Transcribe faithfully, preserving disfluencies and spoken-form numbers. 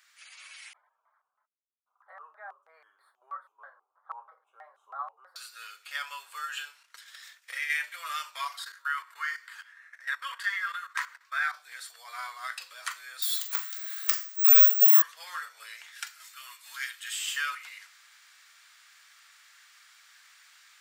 This is the camo version, and I'm going to unbox it real quick, and I'm going to tell you a little bit about this, what I like about this, but more importantly, I'm going to go ahead and just show you